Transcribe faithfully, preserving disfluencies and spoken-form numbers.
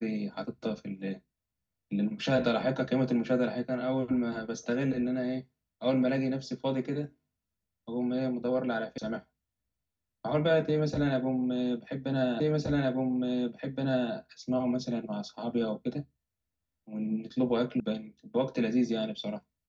في حاططها في ال- المشاهدة لاحقة، قيمة المشاهدة لاحقا. أنا أول ما بستغل إن أنا إيه، أول ما ألاقي نفسي فاضي كده، أقوم إيه مدور لي على فيلم سامعها. أقول بقى إيه مثلا، أقوم إيه بحب أنا إيه مثلا أقوم إيه بحب أنا أسمعه مثلا مع أصحابي أو كده، ونطلبوا أكل بقى- بوقت لذيذ يعني بصراحة.